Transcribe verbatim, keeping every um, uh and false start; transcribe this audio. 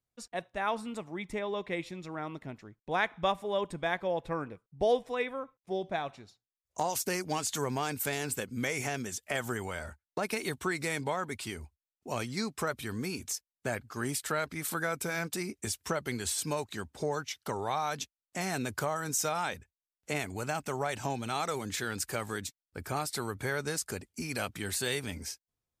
at thousands of retail locations around the country. Black Buffalo Tobacco Alternative. Bold flavor, full pouches. Allstate wants to remind fans that mayhem is everywhere, like at your pregame barbecue. While you prep your meats, that grease trap you forgot to empty is prepping to smoke your porch, garage, and the car inside. And without the right home and auto insurance coverage, the cost to repair this could eat up your savings.